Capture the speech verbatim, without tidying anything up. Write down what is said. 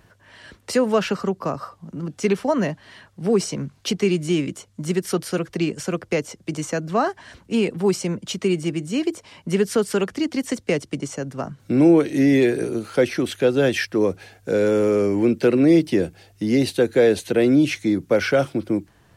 Все в ваших руках. Телефоны восемь четыре девять девятьсот сорок три сорок пять пятьдесят два и восемь четыре девять девять девятьсот сорок три тридцать пять пятьдесят два. Ну и хочу сказать, что э, в интернете есть такая страничка и по шахматам,